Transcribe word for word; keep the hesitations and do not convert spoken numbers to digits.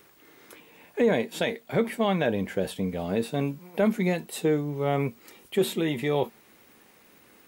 Anyway, so I hope you find that interesting, guys, and don't forget to um, just leave your